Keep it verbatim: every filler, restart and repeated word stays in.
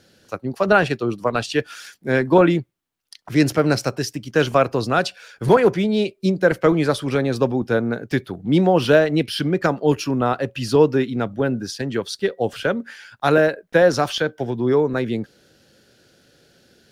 w ostatnim kwadransie to już dwanaście goli. Więc pewne statystyki też warto znać. W mojej opinii Inter w pełni zasłużenie zdobył ten tytuł. Mimo że nie przymykam oczu na epizody i na błędy sędziowskie, owszem, ale te zawsze powodują największe